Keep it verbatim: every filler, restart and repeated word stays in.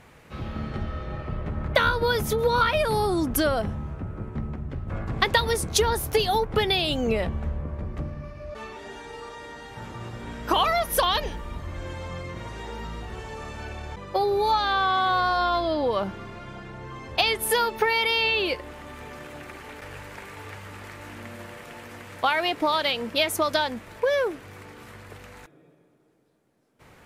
That was wild! And that was just the opening! Carl-san! Whoa! It's so pretty! Why are we applauding? Yes, well done. Woo!